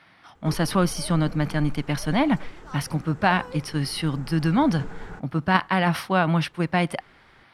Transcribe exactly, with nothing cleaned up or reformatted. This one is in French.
On s'assoit aussi sur notre maternité personnelle parce qu'on peut pas être sur deux demandes. On peut pas à la fois... Moi, je pouvais pas être